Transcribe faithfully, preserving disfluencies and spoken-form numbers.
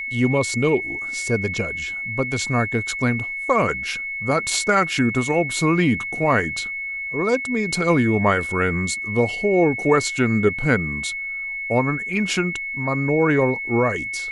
"You must know," said the judge, but the Snark exclaimed, "Fudge! That statute is obsolete quite. Let me tell you, my friends, the whole question depends on an ancient manorial right."